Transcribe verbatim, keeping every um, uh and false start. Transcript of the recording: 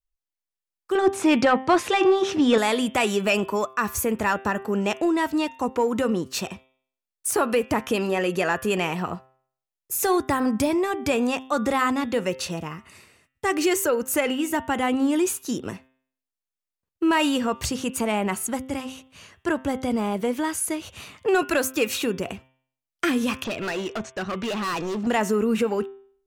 Kluci do poslední chvíle lítají venku a v Central Parku neúnavně kopou do míče. Co by taky měli dělat jiného? Jsou tam dennodenně od rána do večera, takže jsou celý zapadaní listím. Mají ho přichycené na svetrech, propletené ve vlasech, no prostě všude. A jaké mají od toho běhání v mrazu růžovou